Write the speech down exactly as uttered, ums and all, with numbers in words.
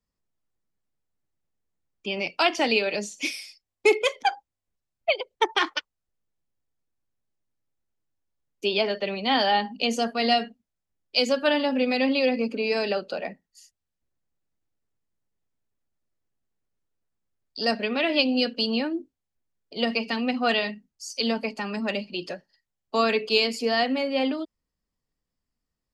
Tiene ocho libros. Sí, ya está terminada. Esa fue la, esos fueron los primeros libros que escribió la autora. Los primeros, y en mi opinión, los que están mejor, los que están mejor escritos. Porque Ciudad de Media Luz